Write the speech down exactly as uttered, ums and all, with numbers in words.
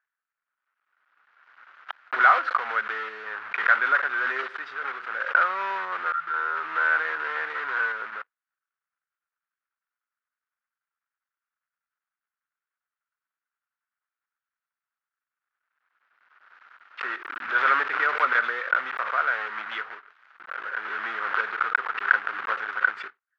Poblados como el de que canta la canción de Little Stitch, me gusta la de oh, no, no, no, no, no. Sí, yo solamente quiero ponerle a mi papá la de mi viejo, la, la canción de mi viejo, entonces yo creo que cualquier cantante puede hacer esa canción.